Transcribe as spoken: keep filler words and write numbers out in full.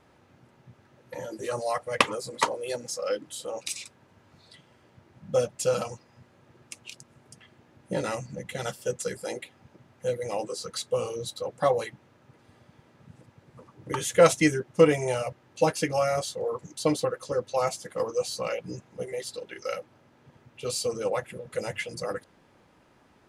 and the unlock mechanism is on the inside. So, but um, you know, it kind of fits, I think, having all this exposed. I'll probably, we discussed either putting uh, plexiglass or some sort of clear plastic over this side, and we may still do that, just so the electrical connections aren't